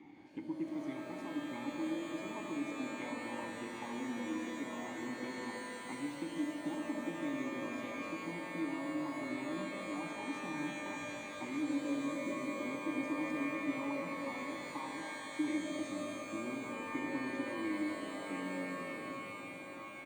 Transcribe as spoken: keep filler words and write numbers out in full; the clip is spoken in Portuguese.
É porque, tipo assim, eu passar no campo, você não vai poder explicar para alguém falando isso, sei lá, não sei lá. A gente tem que tanto compreender o processo como criar um material e entregar a solução, né? Aí eu não tenho muito tempo, então por isso você usa criar uma falha para ele, assim, não pelo que eu vou tirar ele.